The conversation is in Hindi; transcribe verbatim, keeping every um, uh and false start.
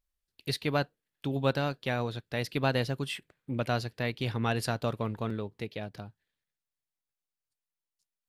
इसके बाद तू बता क्या हो सकता है, इसके बाद ऐसा कुछ बता सकता है कि हमारे साथ और कौन कौन लोग थे, क्या था?